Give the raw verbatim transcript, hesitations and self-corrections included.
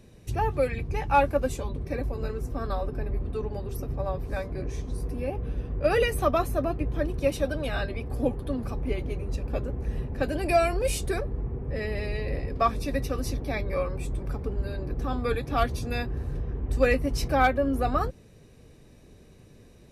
Böylelikle arkadaş olduk. Telefonlarımızı falan aldık. Hani bir durum olursa falan filan görüşürüz diye. Öyle sabah sabah bir panik yaşadım yani. Bir korktum kapıya gelince kadın. Kadını görmüştüm. Ee, bahçede çalışırken görmüştüm kapının önünde. Tam böyle tarçını tuvalete çıkardığım zaman